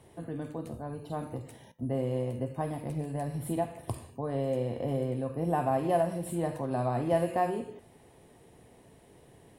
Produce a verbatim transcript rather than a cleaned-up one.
El primer punto que ha dicho antes de, de España, que es el de Algeciras, pues eh, lo que es la bahía de Algeciras con la bahía de Cádiz,